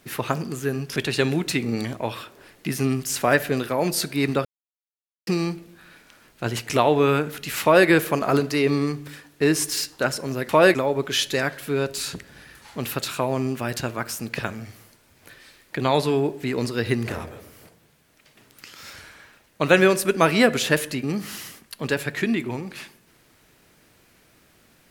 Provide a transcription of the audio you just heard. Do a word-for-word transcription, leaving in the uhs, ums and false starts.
die vorhanden sind. Ich möchte euch ermutigen, auch diesen Zweifeln Raum zu geben, weil ich glaube, die Folge von allem dem ist, dass unser Glaube gestärkt wird und Vertrauen weiter wachsen kann. Genauso wie unsere Hingabe. Und wenn wir uns mit Maria beschäftigen und der Verkündigung,